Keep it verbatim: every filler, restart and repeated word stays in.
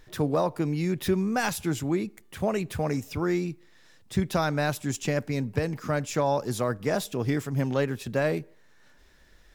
to welcome you to Masters Week twenty twenty-three. Two-time Masters champion Ben Crenshaw is our guest. You'll hear from him later today.